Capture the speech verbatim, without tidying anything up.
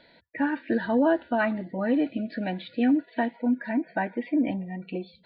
Castle Howard war ein Gebäude, dem zum Entstehungszeitpunkt kein zweites in England glich.